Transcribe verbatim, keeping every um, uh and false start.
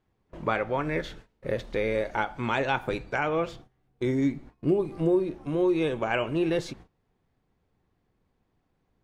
barbones, este, a, mal afeitados y muy, muy, muy eh, varoniles.